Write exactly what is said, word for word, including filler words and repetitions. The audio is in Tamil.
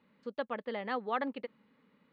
சுத்தப்படுத்தலைன்னா வார்டன் கிட்ட